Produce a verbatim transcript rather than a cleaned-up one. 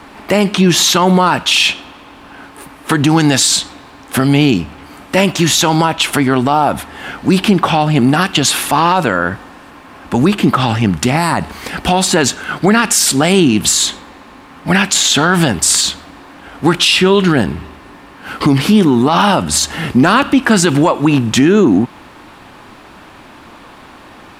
Thank you so much for doing this for me. Thank you so much for your love. We can call him not just Father, but we can call him Dad. Paul says, we're not slaves. We're not servants. We're children whom he loves, not because of what we do,